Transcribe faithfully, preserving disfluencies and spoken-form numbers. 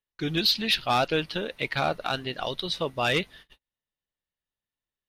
Genüsslich radelte Eckhart an den Autos vorbei,